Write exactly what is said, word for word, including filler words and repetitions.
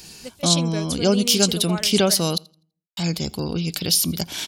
어 연휴 기간도 좀 길어서 잘 되고 예 그랬습니다.